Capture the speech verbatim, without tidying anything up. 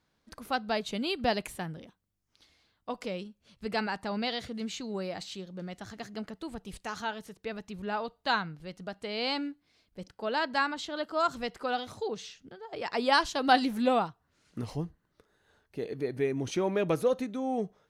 תקופת בית שני באלכסנדריה. אוקיי, וגם אתה אומר איך יודעים שהוא עשיר, באמת אחר כך גם כתוב, ותפתח הארץ את פיה ותבלע אותם, ואת בתיהם, ואת כל האדם אשר לכוח, ואת כל הרכוש. לא יודע, היה שמה לבלוע. נכון. ומשה אומר, בזאת תדעו